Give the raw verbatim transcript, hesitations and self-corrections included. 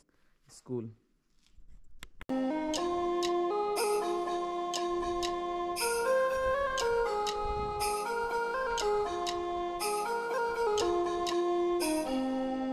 School.